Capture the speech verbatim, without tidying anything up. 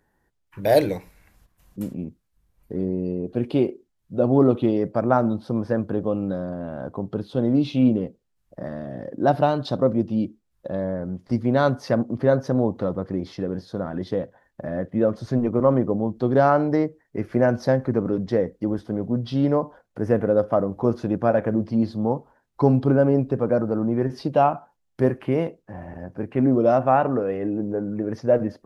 Bello. Mm-mm. Eh, perché da quello che parlando insomma sempre con, eh, con persone vicine, eh, la Francia proprio ti, ehm, ti finanzia, finanzia molto la tua crescita personale, cioè eh, ti dà un sostegno economico molto grande e finanzia anche i tuoi progetti. Io, questo mio cugino, per esempio, era da fare un corso di paracadutismo completamente pagato dall'università perché, eh, perché lui voleva farlo e l- l'università